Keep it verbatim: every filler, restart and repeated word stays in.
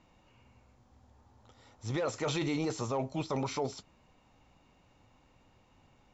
сбер скажи дениса за укусом ушел